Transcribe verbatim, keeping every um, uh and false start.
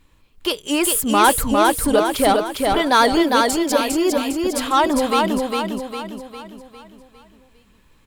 ਕਿ ਇਹ smart home ਸੁਰੱਖਿਆ ਪ੍ਰਣਾਲੀ ਨਾਲ ਪਛਾਣ ਹੋਵੇਗੀ।